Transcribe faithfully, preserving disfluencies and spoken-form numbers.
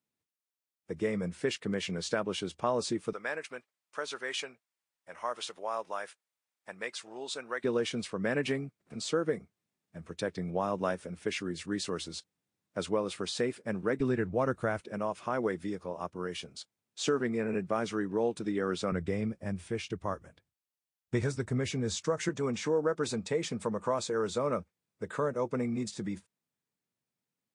The Game and Fish Commission establishes policy for the management, preservation, and harvest of wildlife, and makes rules and regulations for managing, conserving, and protecting wildlife and fisheries resources, as well as for safe and regulated watercraft and off-highway vehicle operations, serving in an advisory role to the Arizona Game and Fish Department. Because the Commission is structured to ensure representation from across Arizona, the current opening needs to be